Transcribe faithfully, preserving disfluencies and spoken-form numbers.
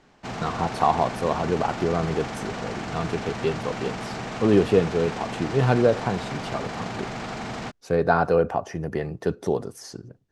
然后它炒好之后，他就把它丢到那个纸盒里，然后就可以边走边吃。或者有些人就会跑去，因为他就在叹息桥的旁边，所以大家都会跑去那边就坐着吃的。